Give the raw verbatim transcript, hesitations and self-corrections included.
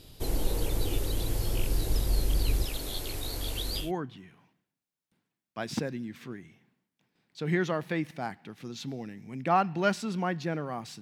toward you by setting you free. So here's our faith factor for this morning. When God blesses my generosity,